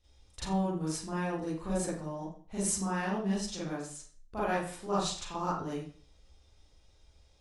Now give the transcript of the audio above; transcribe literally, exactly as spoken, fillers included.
tone was mildly quizzical, his smile mischievous, but I flushed hotly.